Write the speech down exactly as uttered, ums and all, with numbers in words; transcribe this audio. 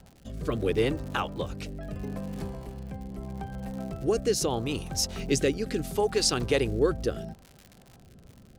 from within Outlook. What this all means is that you can focus on getting work done